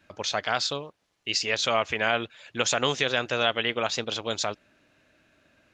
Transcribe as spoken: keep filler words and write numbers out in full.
por si acaso. Y si eso al final, los anuncios de antes de la película siempre se pueden saltar.